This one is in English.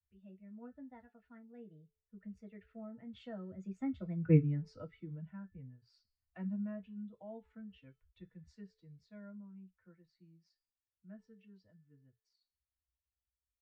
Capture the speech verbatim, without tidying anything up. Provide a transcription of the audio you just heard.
behavior more than that of a fine lady, who considered form and show as essential ingredients of human happiness, and imagined all friendship to consist in ceremony, courtesies, messages, and visits.